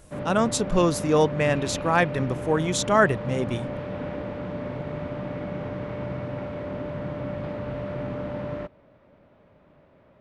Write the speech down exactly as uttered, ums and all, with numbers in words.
I don't suppose the old man described him before you started, maybe.